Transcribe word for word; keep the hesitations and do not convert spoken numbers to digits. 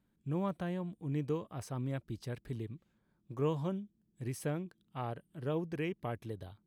ᱱᱚᱣᱟ ᱛᱟᱭᱚᱢ ᱩᱱᱤ ᱫᱚ ᱚᱥᱚᱢᱤᱭᱟ ᱯᱷᱤᱪᱟᱨ ᱯᱷᱤᱞᱤᱢ ᱜᱨᱚᱦᱚᱱ, ᱨᱤᱥᱟᱝ ᱟᱨ ᱨᱚᱣᱩᱫᱽ ᱨᱮᱭ ᱯᱟᱴ ᱞᱮᱫᱟ ᱾